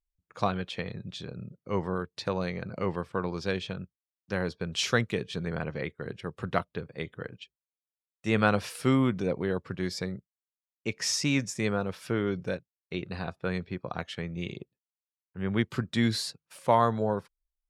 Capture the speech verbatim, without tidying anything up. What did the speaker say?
climate change and over-tilling and over-fertilization, there has been shrinkage in the amount of acreage or productive acreage. The amount of food that we are producing exceeds the amount of food that eight and a half billion people actually need. I mean, we produce far more